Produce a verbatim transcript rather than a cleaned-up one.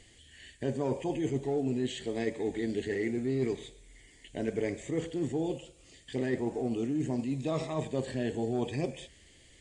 Het welk tot u gekomen is, gelijk ook in de gehele wereld. En het brengt vruchten voort, gelijk ook onder u van die dag af dat gij gehoord hebt,